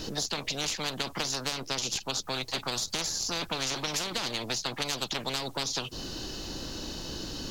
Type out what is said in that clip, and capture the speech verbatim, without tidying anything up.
wystąpiliśmy do prezydenta Rzeczypospolitej Polskiej z, powiedziałbym, żądaniem wystąpienia do Trybunału Konstytucyjnego